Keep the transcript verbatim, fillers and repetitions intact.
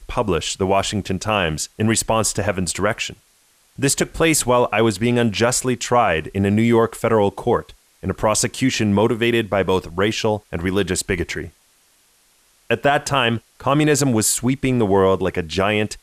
publish the Washington Times in response to Heaven's direction. This took place while I was being unjustly tried in a New York federal court in a prosecution motivated by both racial and religious bigotry. At that time, communism was sweeping the world like a giant